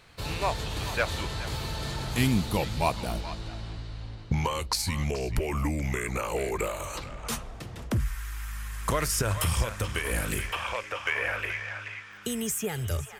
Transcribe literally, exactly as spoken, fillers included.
Nosso sucesso incomoda. Máximo volumen ahora. Corsa J B L. J B L. Iniciando.